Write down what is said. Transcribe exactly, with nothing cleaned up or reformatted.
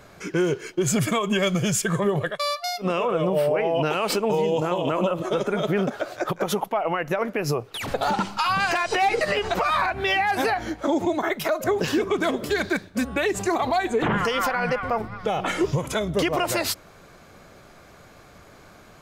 Esse final de ano aí você comeu pra caralho. Não, não foi. Não, você não viu. Não, não, não, tá tranquilo. Passou com o martelo que pesou. Acabei de limpar a mesa! O Marquel deu um quilo, deu o quê? De dez quilos a mais aí? Tem farelo de pão. Tá, voltando pra Que professor...